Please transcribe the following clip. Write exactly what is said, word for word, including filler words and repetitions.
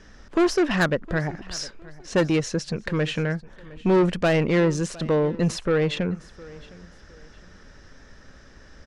"Force of habit, perhaps," said the Assistant Commissioner, moved by an irresistible inspiration.